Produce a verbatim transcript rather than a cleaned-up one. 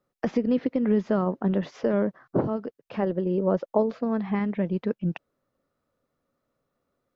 A significant reserve under Sir Hugh Calveley was also on hand ready to intercept.